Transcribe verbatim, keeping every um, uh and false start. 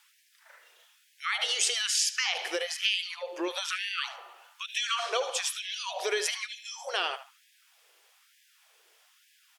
Why do you see the speck that is in your brother's eye, but do not notice the log that is in your own eye?